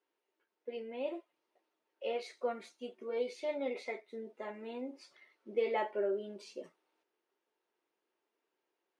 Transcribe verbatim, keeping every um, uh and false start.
Primer es constitueixen els ajuntaments de la província.